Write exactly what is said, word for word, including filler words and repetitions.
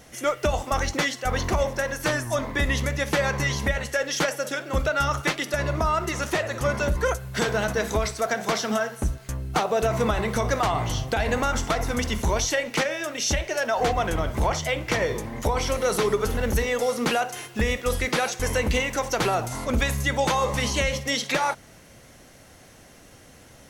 Nur doch, mach ich nicht, aber ich kauf deine Sis. Und bin ich mit dir fertig, werde ich deine Schwester töten. Und danach fick ich deine Mom, diese fette Kröte. Dann hat der Frosch zwar keinen Frosch im Hals, aber dafür meinen Cock im Arsch. Deine Mom spreizt für mich die Froschschenkel und ich schenke deiner Oma einen neuen Froschenkel. Frosch oder so, du bist mit einem Seerosenblatt leblos geklatscht, bis dein Kehlkopf zerplatzt. Und wisst ihr, worauf ich echt nicht klar?